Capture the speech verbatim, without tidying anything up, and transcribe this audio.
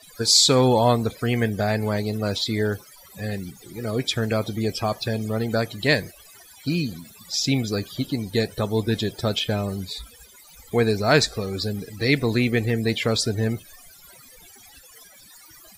was so on the Freeman bandwagon last year, and you know, he turned out to be a top ten running back again. He seems like he can get double-digit touchdowns with his eyes closed, and they believe in him, they trust in him.